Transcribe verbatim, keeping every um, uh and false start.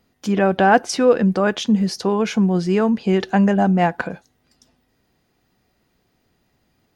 Die Laudatio im Deutschen Historischen Museum hielt Angela Merkel.